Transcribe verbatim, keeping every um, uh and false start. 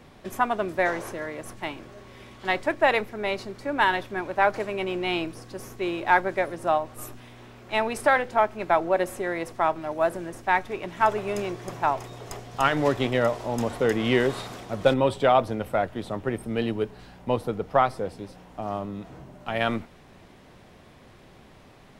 and some of them very serious pain. And I took that information to management without giving any names, just the aggregate results. And we started talking about what a serious problem there was in this factory and how the union could help. I'm working here almost thirty years. I've done most jobs in the factory, so I'm pretty familiar with most of the processes. Um, I am